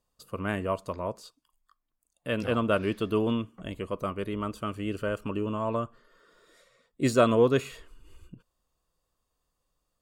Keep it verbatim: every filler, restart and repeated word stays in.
voor mij een jaar te laat. En, ja. en om dat nu te doen, en je gaat dan weer iemand van vier, vijf miljoen halen, is dat nodig?